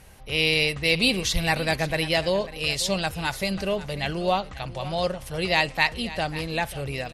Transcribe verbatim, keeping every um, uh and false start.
Eh, de virus en la red de alcantarillado eh, son la zona centro, Benalúa, Campoamor, Florida Alta y también la Florida.